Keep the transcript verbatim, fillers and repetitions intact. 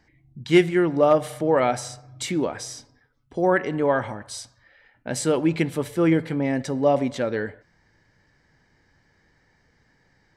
Give your love for us to us. Pour it into our hearts uh, so that we can fulfill your command to love each other